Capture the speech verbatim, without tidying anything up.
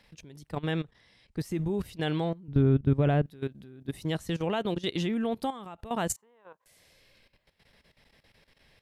Je me dis quand même que c'est beau finalement de, de, voilà, de, de, de finir ces jours-là. Donc j'ai, j'ai eu longtemps un rapport assez...